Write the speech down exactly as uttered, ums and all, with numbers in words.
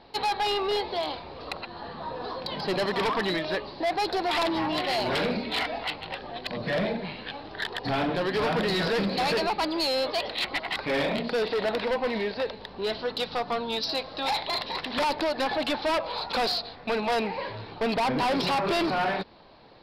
Give up on your music. Say never give up on your music. Never give up on your music. Okay. Time. Never give up on your music. Never give up on your music. Okay. So say never give up on your music. Never give up on music, dude. Yeah, good. Never give up, cause when when when bad times happen.